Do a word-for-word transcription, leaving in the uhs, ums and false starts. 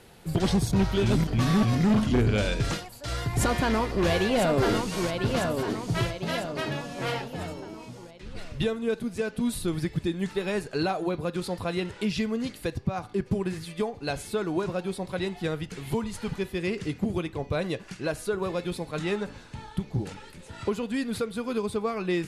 Branchez nucléaire. Nucléaire. Santanon Radio. Santanon Radio. Bienvenue à toutes et à tous, vous écoutez Nuclérez, la web radio centralienne hégémonique faite par et pour les étudiants, la seule web radio centralienne qui invite vos listes préférées et couvre les campagnes, la seule web radio centralienne tout court. Aujourd'hui, nous sommes heureux de recevoir les